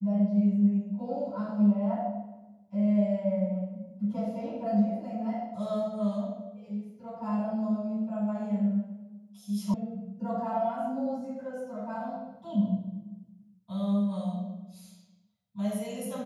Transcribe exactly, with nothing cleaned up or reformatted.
da Disney com a mulher, é, porque é feio pra Disney, né? Aham. Eles trocaram o nome pra Havaiana. Que... Trocaram as músicas, trocaram tudo. Aham. Mas eles também